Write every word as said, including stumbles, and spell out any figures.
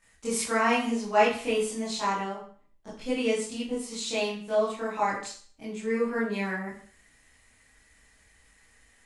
descrying his white face in the shadow, a pity as deep as his shame filled her heart and drew her nearer.